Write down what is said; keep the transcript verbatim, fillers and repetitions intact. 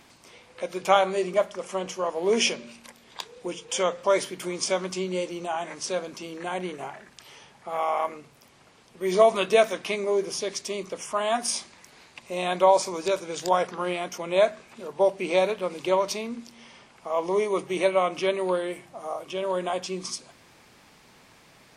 at the time leading up to the French Revolution, which took place between seventeen eighty-nine and seventeen ninety-nine. Um, it resulted in the death of King Louis the sixteenth of France, and also the death of his wife Marie Antoinette. They were both beheaded on the guillotine. Uh, Louis was beheaded on January uh, January nineteenth,